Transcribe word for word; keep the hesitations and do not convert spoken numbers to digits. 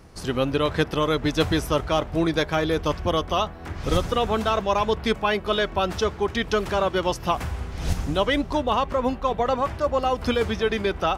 श्रीमंदिर क्षेत्र में बीजेपी सरकार पुणी देखाइले तत्परता। रत्न भंडार मरामती पाई कले पांच कोटी टंकार व्यवस्था। नवीन को महाप्रभु बड़ भक्त बोलाउथिले बीजेडी नेता।